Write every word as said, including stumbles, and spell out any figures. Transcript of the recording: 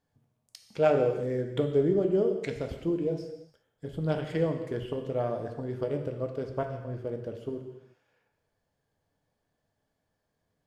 Claro, eh, donde vivo yo, que es Asturias, es una región que es otra, es muy diferente, el norte de España es muy diferente al sur.